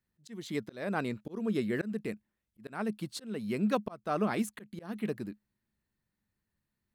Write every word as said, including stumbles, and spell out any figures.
Lunch விஷயத்துல நான் என் பொறுமைய இழந்துட்டேன், இதனால கிச்சன்ல எங்க பார்த்தாலும் ஐஸ் கட்டியா கிடக்குது.